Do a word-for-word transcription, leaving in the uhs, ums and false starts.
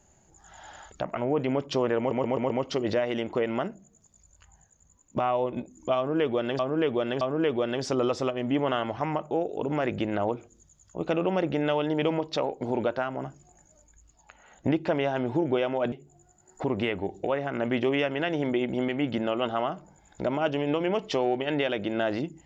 taban wodi mocco nder moccobe jahilin ko en man bawo bawo no lego annabi bawo no lego annabi bawo no lego annabi sallallahu alaihi wasallam en bimo na Muhammad o o dum mari ginnawol o kado dum mari ginnawol ni mi do mocca mi hurgata mo na ndikam ya mi hurgo yamo wadi hurgego o wari annabi jo wiya mi nani himbe himbe mi ginnawol on hama ngam majum min do mi mocco mi andi ala ginnaji